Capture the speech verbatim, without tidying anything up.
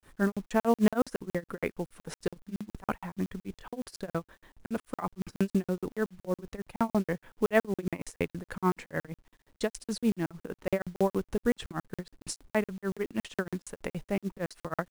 Colonel Cho knows that we are grateful for the Stilton without having to be told so, and the Froplinsons know that we are bored with their calendar, whatever we may say to the contrary, just as we know that they are bored with the breech markers, in spite of their written assurance that they thanked us for our